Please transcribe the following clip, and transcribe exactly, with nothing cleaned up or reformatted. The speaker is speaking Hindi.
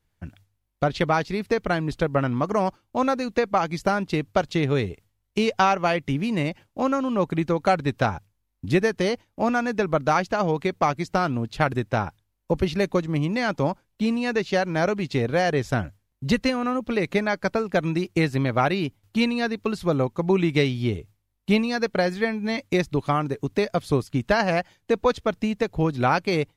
पर शहबाज शरीफ के प्राइम मिनिस्टर बनन मगरों उन्हां दे उत्ते पाकिस्तान च परचे होए। ए आर वाई टीवी ने उन्हां नूं नौकरी तो कढ दिता, जिहदे ते उन्हां ने दिलबरदाश्ता हो के पाकिस्तान नूं छड्ड दिता। वो पिछले कुछ महीनों तो कीनिया के शहर नैरोबी च रह रहे सन, जिथे उन्हां नूं भुलेखे नाल कतल करन दी इह जिम्मेवारी कीनिया की पुलिस वालों कबूली गई है। कीनिया के प्रेजिडेंट ने इस दुखान के उत्ते अफसोस किया है ते पुछ परती ते खोज ला के